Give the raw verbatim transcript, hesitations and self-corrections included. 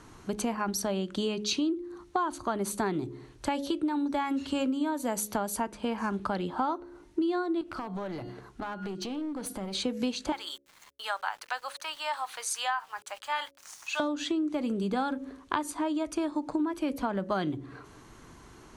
به همسایگی چین و افغانستان تاکید نمودند که نیاز است تا سطح همکاری‌ها میان کابل و بیجینگ گسترش بیشتری یابد. به گفته حافظیه احمد تکل، ژائوشینگ در این دیدار از هیئت حکومت طالبان